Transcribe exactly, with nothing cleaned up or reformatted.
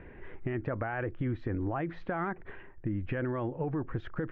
Antibiotic use in livestock, the general overprescription